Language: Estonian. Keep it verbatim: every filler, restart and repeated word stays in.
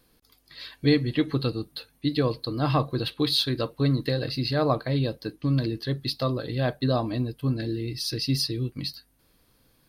Veebi riputatud videolt on näha, kuidas buss sõidab kõnniteele, siis jalakäijate tunneli trepist alla ja jääb pidama enne tunnelisse sisse jõudmist.